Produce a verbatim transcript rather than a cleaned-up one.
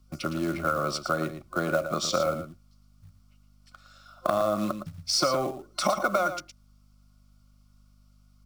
interviewed her. It was a great, great episode. Um, so talk about